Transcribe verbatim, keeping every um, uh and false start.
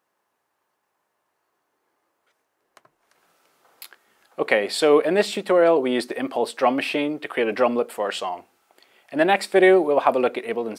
Okay, so in this tutorial we used the Impulse drum machine to create a drum loop for our song. In the next video we'll have a look at Ableton